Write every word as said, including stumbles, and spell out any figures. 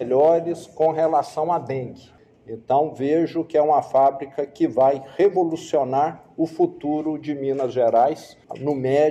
melhores com relação à dengue. Então, vejo que é uma fábrica que vai revolucionar o futuro de Minas Gerais no médio